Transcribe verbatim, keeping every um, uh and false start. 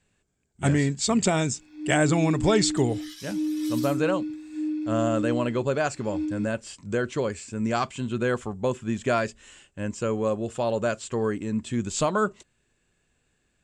Yes. I mean, sometimes guys don't want to play school. Yeah, sometimes they don't. Uh, they want to go play basketball, and that's their choice. And the options are there for both of these guys. And so uh, we'll follow that story into the summer.